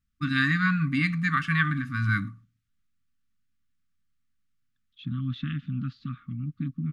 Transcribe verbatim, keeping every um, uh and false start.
غالبا بيكذب عشان يعمل اللي في مزاجه. عشان هو شايف ان ده الصح، وممكن يكون